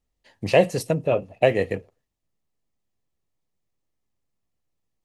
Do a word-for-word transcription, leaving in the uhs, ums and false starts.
مش عايز تستمتع بحاجه كده.